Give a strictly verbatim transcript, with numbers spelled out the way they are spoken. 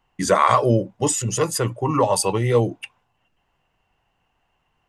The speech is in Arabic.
يزعقوا، بص مسلسل كله عصبيه و...